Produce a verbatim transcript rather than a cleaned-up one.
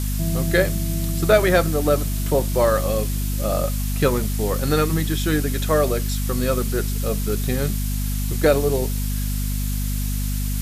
Okay, so that we have in the eleventh, twelfth bar of uh, Killing Floor. And then let me just show you the guitar licks from the other bits of the tune. We've got a little